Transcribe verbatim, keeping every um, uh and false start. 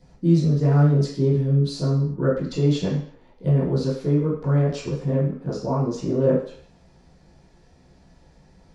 These medallions gave him some reputation, and it was a favorite branch with him as long as he lived.